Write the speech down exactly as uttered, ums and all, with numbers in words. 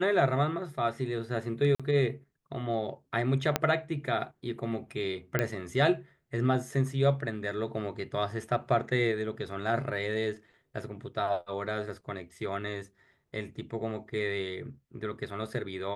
Una de las ramas más fáciles, o sea, siento yo que como hay mucha práctica y como que presencial, es más sencillo aprenderlo como que toda esta parte de, de lo que son las redes, las computadoras, las conexiones, el tipo como que de, de lo que son los servidores